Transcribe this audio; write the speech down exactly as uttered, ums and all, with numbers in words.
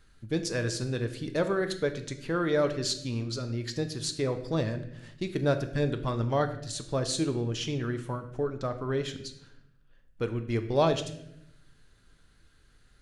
convince Edison that if he ever expected to carry out his schemes on the extensive scale planned, he could not depend upon the market to supply suitable machinery for important operations, but would be obliged to